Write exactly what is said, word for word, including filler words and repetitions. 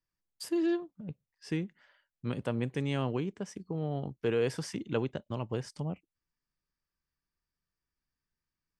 Sí, sí, eh, sí. Me- también tenía agüita así como, pero eso sí, la agüita no la puedes tomar.